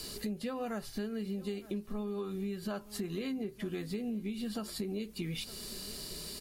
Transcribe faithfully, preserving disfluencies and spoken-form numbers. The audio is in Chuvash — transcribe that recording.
Тӗнче вара сцена ҫинче импровизацилене тӳресен виҫӗ сассине тивӗҫнӗ.